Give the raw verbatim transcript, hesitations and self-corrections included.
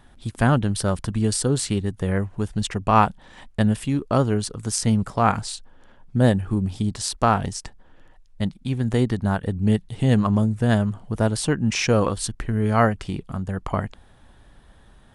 He found himself to be associated there with Mister Bott and a few others of the same class, men whom he despised, and even they did not admit him among them without a certain show of superiority on their part.